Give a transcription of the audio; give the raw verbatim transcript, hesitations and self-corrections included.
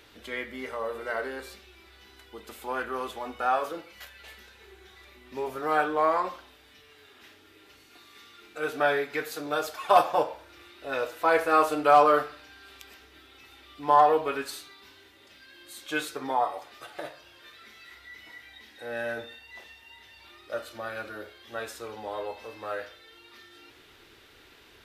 J B, however that is, with the Floyd Rose one thousand. Moving right along. There's my Gibson Les Paul, uh, five thousand dollar model, but it's it's just the model. And that's my other nice little model of my